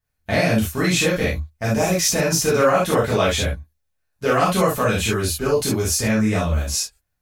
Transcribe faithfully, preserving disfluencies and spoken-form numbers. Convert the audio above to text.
And free shipping, and that extends to their outdoor collection. Their outdoor furniture is built to withstand the elements.